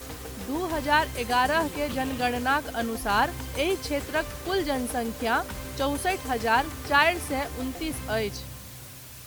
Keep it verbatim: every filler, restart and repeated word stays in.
दू हजार एगारह के जनगणनाक अनुसार एहि क्षेत्रक कुल जनसंख्या चौंसठि हजार चारि सए उनतीस अछि।